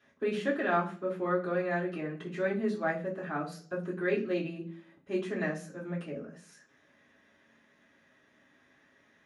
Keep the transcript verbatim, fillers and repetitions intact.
But he shook it off before going out again to join his wife at the house of the great lady patroness of Michaelis.